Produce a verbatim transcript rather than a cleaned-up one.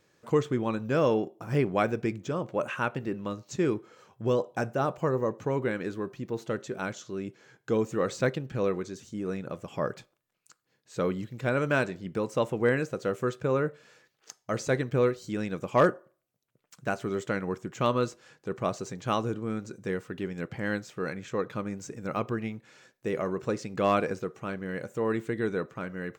Of course, we want to know, hey, why the big jump? What happened in month two? Well, at that part of our program is where people start to actually go through our second pillar, which is healing of the heart. So you can kind of imagine he built self-awareness. That's our first pillar. Our second pillar, healing of the heart. That's where they're starting to work through traumas. They're processing childhood wounds. They're forgiving their parents for any shortcomings in their upbringing. They are replacing God as their primary authority figure, their primary